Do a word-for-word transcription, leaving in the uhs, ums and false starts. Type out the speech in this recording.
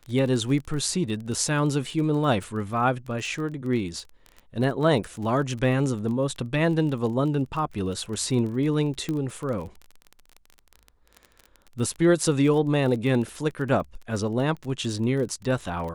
Yet as we proceeded, the sounds of human life revived by sure degrees, and at length large bands of the most abandoned of a London populace were seen reeling to and fro. The spirits of the old man again flickered up, as a lamp which is near its death hour